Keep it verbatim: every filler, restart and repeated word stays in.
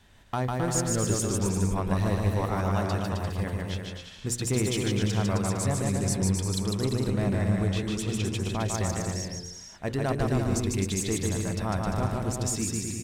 I first noticed the wound upon the head before I alighted from the carriage. Mister Gage, during the time I was examining this wound, was relating the manner in which he was injured to the bystanders. I did not believe Mister Gage's statement at that time. I thought he was deceased.